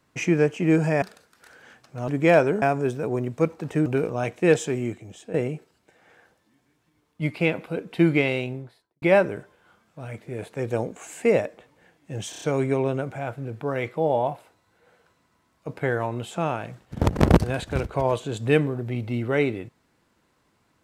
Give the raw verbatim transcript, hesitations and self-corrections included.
issue that you do have, and all together have is that when you put the two, do it like this so you can see, you can't put two gangs together like this. They don't fit. And so you'll end up having to break off a pair on the side. And that's going to cause this dimmer to be derated.